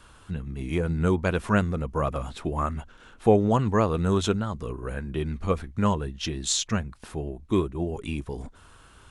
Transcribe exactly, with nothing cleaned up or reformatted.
Me, and no better friend than a brother, Tuan, for one brother knows another, and in perfect knowledge is strength for good or evil.